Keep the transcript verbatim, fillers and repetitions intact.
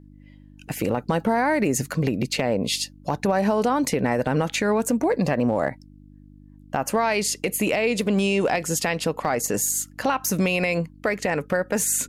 I feel like my priorities have completely changed. What do I hold on to now that I'm not sure what's important anymore? That's right, it's the age of a new existential crisis. Collapse of meaning, breakdown of purpose.